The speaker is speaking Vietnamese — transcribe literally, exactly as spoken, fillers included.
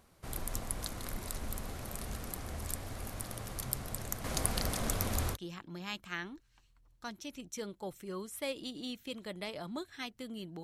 Kỳ hạn mười hai tháng. Còn trên thị trường cổ phiếu xê i i phiên gần đây ở mức hai mươi tư nghìn bốn